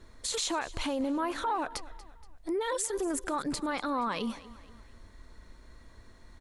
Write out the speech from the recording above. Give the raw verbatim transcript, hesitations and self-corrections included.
It's a sharp pain in my heart, and now something has got into my eye.